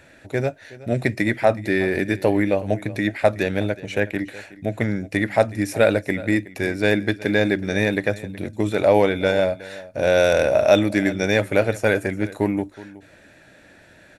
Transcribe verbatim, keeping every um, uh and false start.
وكده. ممكن تجيب حد ايديه طويلة، ممكن تجيب حد يعمل لك مشاكل، ممكن تجيب حد يسرق لك البيت زي البت اللي هي اللبنانية اللي كانت في الجزء الأول، اللي هي آه قالوا دي لبنانية وفي الآخر سرقت البيت كله.